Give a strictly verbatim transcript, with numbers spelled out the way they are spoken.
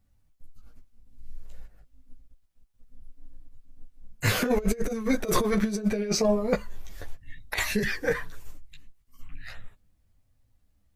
On va dire que t'as trouvé, t'as trouvé plus intéressant, hein.